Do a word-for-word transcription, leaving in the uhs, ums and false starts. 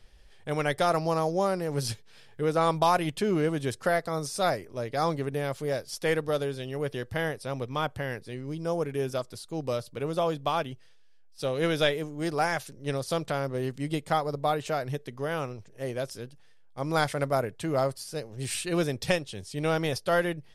And when I caught him one-on-one, it was it was on body, too. It was just crack on sight. Like, I don't give a damn if we at Stater Brothers and you're with your parents. I'm with my parents. And we know what it is off the school bus, but it was always body. So it was like, if we laugh, you know, sometimes, but if you get caught with a body shot and hit the ground, hey, that's it. I'm laughing about it, too. I would say it was intentions. You know what I mean? It started